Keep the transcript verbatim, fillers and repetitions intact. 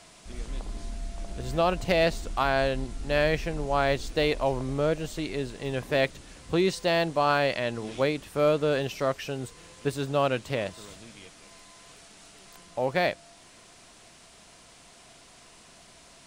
This is not a test. A nationwide state of emergency is in effect. Please stand by and wait further instructions. This is not a test. Okay.